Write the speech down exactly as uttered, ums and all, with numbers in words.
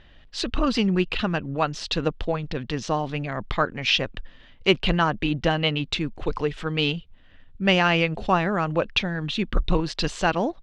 Supposing we come at once to the point of dissolving our partnership, it cannot be done any too quickly for me. May I inquire on what terms you propose to settle?